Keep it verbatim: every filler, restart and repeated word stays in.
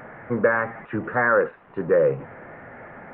back to Paris today.